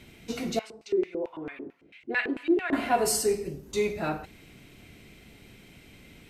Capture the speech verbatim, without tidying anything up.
you can just do your own. Now, if you don't have a super duper